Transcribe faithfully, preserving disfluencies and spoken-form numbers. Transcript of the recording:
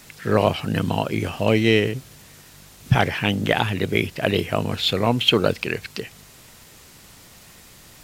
راهنمایی های فرهنگ اهل بیت علیهم السلام صورت گرفته.